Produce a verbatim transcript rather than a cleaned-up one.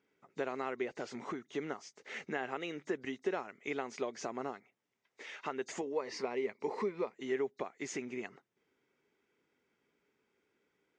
där han arbetar som sjukgymnast när han inte bryter arm i landslagssammanhang. Han är tvåa i Sverige och sjua i Europa i sin gren.